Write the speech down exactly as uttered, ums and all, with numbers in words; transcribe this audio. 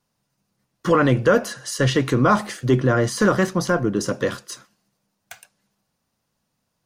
Pour l'anecdote, sachez que Marc fut déclaré seul responsable de sa perte.